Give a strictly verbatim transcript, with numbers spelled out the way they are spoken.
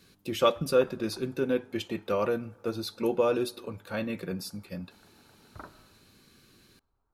Die Schattenseite des Internet besteht darin, dass es global ist und keine Grenzen kennt.